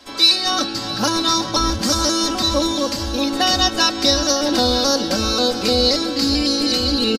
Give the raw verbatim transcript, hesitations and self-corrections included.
Inder